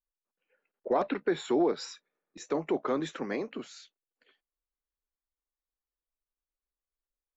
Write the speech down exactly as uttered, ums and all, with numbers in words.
Quatro pessoas estão tocando instrumentos?